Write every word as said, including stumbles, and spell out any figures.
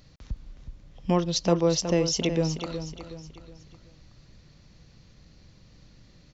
можно с тобой оставить ребенка